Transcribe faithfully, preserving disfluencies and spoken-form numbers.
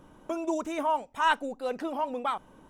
มึงดูที่ห้องผ้ากูเกินครึ่งห้องมึงเปล่า